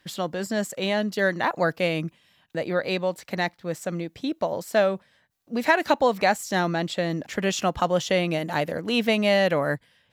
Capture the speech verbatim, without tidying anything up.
personal business and your networking, that you were able to connect with some new people. So we've had a couple of guests now mention traditional publishing and either leaving it or